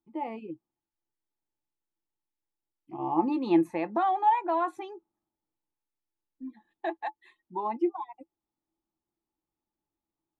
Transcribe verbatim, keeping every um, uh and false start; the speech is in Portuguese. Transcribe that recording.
Ideia. Ó, menino, você é bom no negócio, hein? Bom demais.